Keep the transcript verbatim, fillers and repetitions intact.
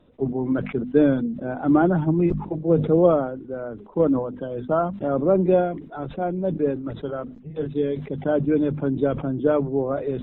ومكردن أمانها ميكوب وتوا كونه وتايسا رنجا عشان نبي مثلا كتاجوني بنجاب بنجاب وغاية